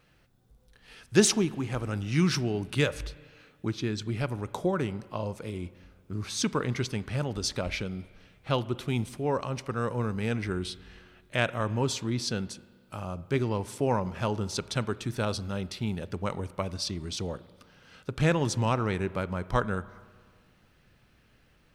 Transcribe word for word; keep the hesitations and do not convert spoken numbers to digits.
This week we have an unusual gift, which is we have a recording of a super interesting panel discussion held between four entrepreneur owner managers at our most recent uh, Bigelow Forum held in September two thousand nineteen at the Wentworth by the Sea Resort. The panel is moderated by my partner,